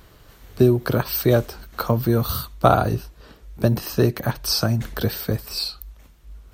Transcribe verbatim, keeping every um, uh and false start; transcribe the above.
Bywgraffiad cofiwch baedd benthyg Atsain Griffiths.